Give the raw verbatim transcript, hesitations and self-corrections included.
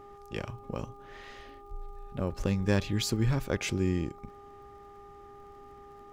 yeah, well, now we're playing that here. So we have actually